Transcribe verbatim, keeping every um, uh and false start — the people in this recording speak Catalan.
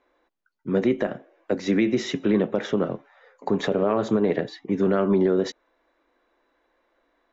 Meditar, exhibir disciplina personal, conservar les maneres i donar el millor de si.